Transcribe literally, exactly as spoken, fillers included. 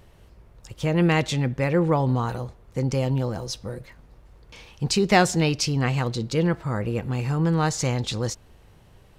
I can't imagine a better role model than Daniel Ellsberg. In two thousand eighteen, I held a dinner party at my home in Los Angeles.